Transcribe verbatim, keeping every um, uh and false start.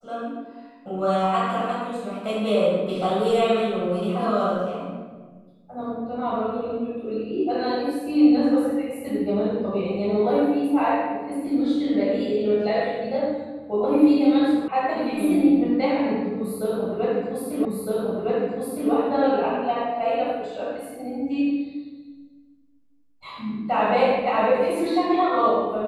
اصلا، وحتى حد مش محتاج بي- بيخلوه يعمل، ودي حاجة غلط يعني. انا مقتنعه برضو باللي انت بتقوليه. انا نفسي الناس بس تحس بالجمال الطبيعي. يعني والله في ساعات بتحسي الوش البريء اللي ما تلعبش فيه ده، والله في جمال. سب- حتى بتحسي امم. انك مرتاحه انك بتبص لها دلوقتي. تبصي لواحده عامله خايله في وشها، تحسي ان انت تعباء تعباء، تحسي وشها فيها غاب.